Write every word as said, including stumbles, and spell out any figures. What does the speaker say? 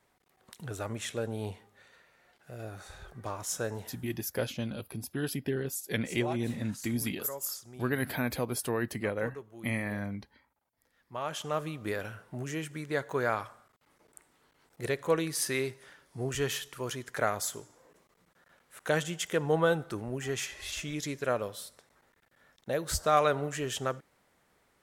zamýšlení, báseň. To be a discussion of conspiracy theorists and alien enthusiasts. We're going to kind of tell the story together and máš na výběr, můžeš být jako já. Kdekoliv jsi, můžeš tvořit krásu. V každičkém momentu můžeš šířit radost. Neustále můžeš nabít